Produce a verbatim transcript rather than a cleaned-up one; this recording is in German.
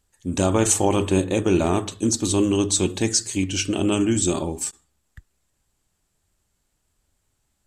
Dabei forderte Abelard insbesondere zur textkritischen Analyse auf.